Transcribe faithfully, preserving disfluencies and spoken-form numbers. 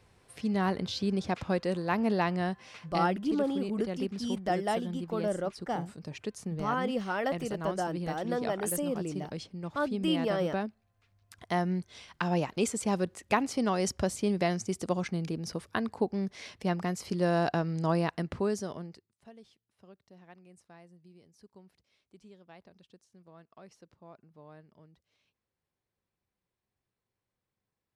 final entschieden. Ich habe heute lange, lange äh, telefoniert mit der Lebenshochbesitzerin, die wir jetzt in Zukunft unterstützen werden. Äh, das announcen wir hier natürlich auch alles noch, erzählen euch noch viel mehr darüber. Ähm, aber ja, nächstes Jahr wird ganz viel Neues passieren. Wir werden uns nächste Woche schon den Lebenshof angucken. Wir haben ganz viele ähm, neue Impulse und völlig verrückte Herangehensweisen, wie wir in Zukunft die Tiere weiter unterstützen wollen, euch supporten wollen und